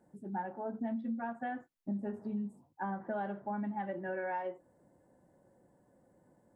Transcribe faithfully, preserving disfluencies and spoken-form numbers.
It's a medical exemption process. And so students uh, fill out a form and have it notarized